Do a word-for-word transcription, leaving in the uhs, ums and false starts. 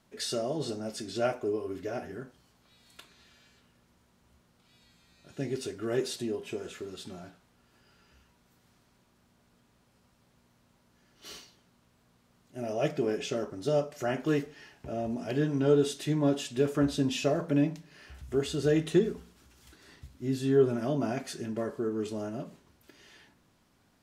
cells, and that's exactly what we've got here. I think it's a great steel choice for this knife. And I like the way it sharpens up. Frankly, um, I didn't notice too much difference in sharpening versus A two. Easier than Elmax in Bark River's lineup.